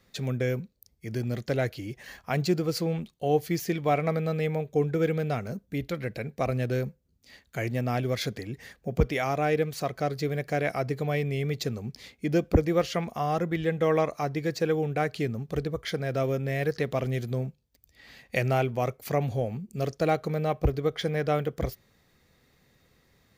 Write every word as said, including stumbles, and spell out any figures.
ുമുണ്ട് ഇത് നിർത്തലാക്കി അഞ്ചു ദിവസവും ഓഫീസിൽ വരണമെന്ന നിയമം കൊണ്ടുവരുമെന്നാണ് പീറ്റർ ഡട്ടൺ പറഞ്ഞത്. കഴിഞ്ഞ നാലു വർഷത്തിൽ മുപ്പത്തി ആറായിരം സർക്കാർ ജീവനക്കാരെ അധികമായി നിയമിച്ചെന്നും ഇത് പ്രതിവർഷം ആറ് ബില്യൺ ഡോളർ അധിക ചെലവ് ഉണ്ടാക്കിയെന്നും പ്രതിപക്ഷ നേതാവ് നേരത്തെ പറഞ്ഞിരുന്നു. എന്നാൽ വർക്ക് ഫ്രം ഹോം നിർത്തലാക്കുമെന്ന പ്രതിപക്ഷ നേതാവിന്റെ